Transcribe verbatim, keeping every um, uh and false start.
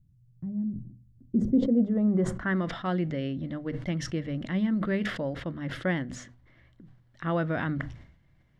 I am, especially during this time of holiday, you know, with Thanksgiving, I am grateful for my friends. However, I'm